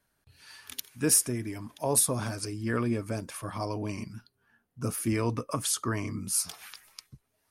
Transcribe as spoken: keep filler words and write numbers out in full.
This stadium also has a yearly event for Halloween, the Field of Screams.